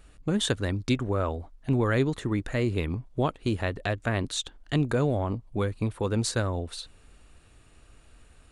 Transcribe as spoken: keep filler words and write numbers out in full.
Most of them did well and were able to repay him what he had advanced and go on working for themselves.